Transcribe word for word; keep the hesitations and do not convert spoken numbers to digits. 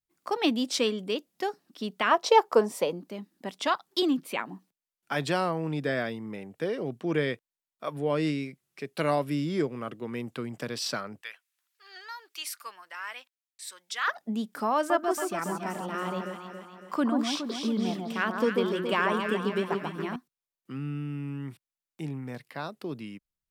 Come dice il detto, chi tace acconsente, perciò iniziamo. Hai già un'idea in mente oppure vuoi che trovi io un argomento interessante? Non ti scomodare, so già di cosa possiamo parlare. Conosci il mercato delle gaite di Bevagna? Mm, il mercato di